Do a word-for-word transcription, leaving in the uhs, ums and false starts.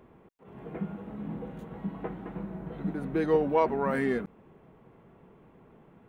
Look at this big old whopper right here.